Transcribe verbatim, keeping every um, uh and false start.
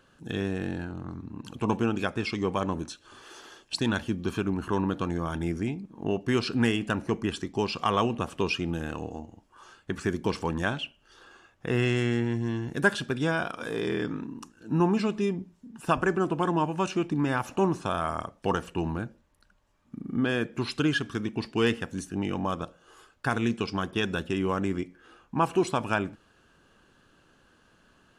ε, τον οποίο αντικατέστησε ο Γιοβάνοβιτς στην αρχή του δεύτερου ημιχρόνου με τον Ιωαννίδη, ο οποίος ναι ήταν πιο πιεστικός, αλλά ούτε αυτός είναι ο επιθετικός φωνιάς. Ε, εντάξει παιδιά, ε, νομίζω ότι θα πρέπει να το πάρουμε απόφαση ότι με αυτόν θα πορευτούμε, με τους τρεις επιθετικούς που έχει αυτή τη στιγμή η ομάδα, Καρλίτος, Μακέντα και Ιωαννίδη. Με αυτούς θα βγάλει